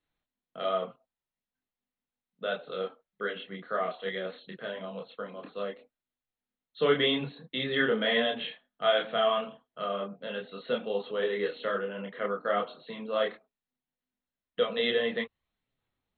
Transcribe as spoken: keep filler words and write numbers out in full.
Uh, that's a bridge to be crossed, I guess, depending on what spring looks like. Soybeans, easier to manage, I have found, uh, and it's the simplest way to get started into cover crops, it seems like. Don't need anything